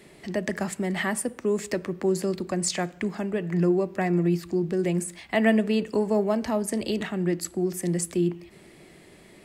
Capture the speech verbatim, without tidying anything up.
that the government has approved a proposal to construct two hundred lower primary school buildings and renovate over one thousand eight hundred schools in the state.